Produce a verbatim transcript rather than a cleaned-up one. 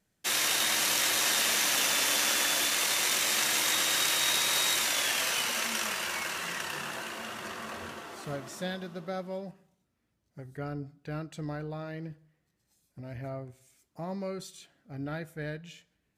So I've sanded the bevel, I've gone down to my line, and I have almost a knife edge